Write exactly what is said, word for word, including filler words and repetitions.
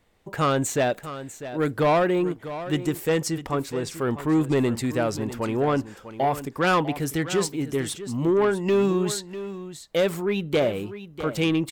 concept, concept regarding, regarding the defensive the punch defensive list for improvement in two thousand twenty-one off the ground, because there just there's more news every day pertaining to